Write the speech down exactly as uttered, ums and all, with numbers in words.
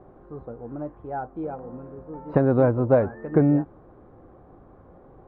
治水，我们的田啊地啊，我们都是现在都还是在跟